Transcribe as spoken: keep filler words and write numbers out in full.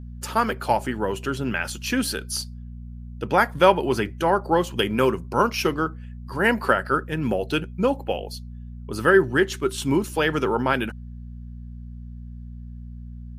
Atomic Coffee Roasters in Massachusetts. The Black Velvet was a dark roast with a note of burnt sugar, graham cracker, and malted milk balls. It was a very rich but smooth flavor that reminded